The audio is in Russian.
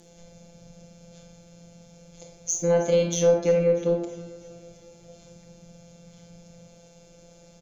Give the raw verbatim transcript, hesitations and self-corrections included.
Смотреть Джокер ютуб.